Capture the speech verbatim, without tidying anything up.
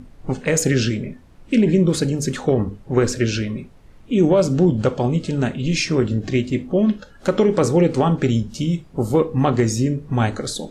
в S-режиме или Windows одиннадцать Home в S-режиме. И у вас будет дополнительно еще один третий пункт, который позволит вам перейти в магазин Microsoft.